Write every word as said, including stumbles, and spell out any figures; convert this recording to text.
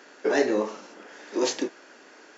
I know. It was stupid.